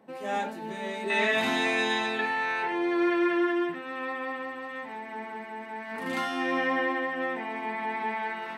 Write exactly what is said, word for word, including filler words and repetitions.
Captivated.